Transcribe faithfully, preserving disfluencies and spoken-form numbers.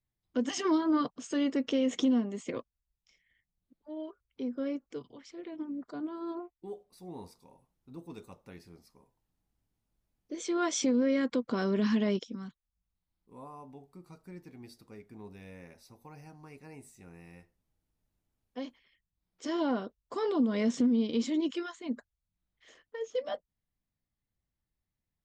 私もあの、ストリート系好きなんですよ。お、意外とおしゃれなのかな。お、そうなんですか？どこで買ったりするんですか？私は渋谷とか裏原行きます。わあ、僕隠れてる店とか行くので、そこら辺あんま行かないんですよね。え、じゃあ、今度のお休み一緒に行きませんか？あ、しまっ